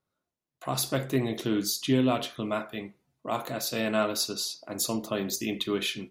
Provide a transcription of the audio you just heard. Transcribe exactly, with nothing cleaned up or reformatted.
Prospecting includes geological mapping, rock assay analysis, and sometimes the intuition.